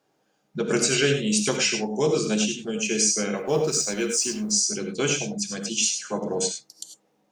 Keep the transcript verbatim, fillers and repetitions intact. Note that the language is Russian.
На протяжении истекшего года значительную часть своей работы Совет сильно сосредоточил на тематических вопросах.